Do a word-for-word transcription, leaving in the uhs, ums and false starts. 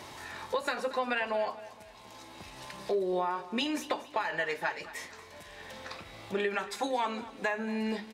Och sen så kommer den att och min stoppar när det är färdigt. Volymna tvåan, den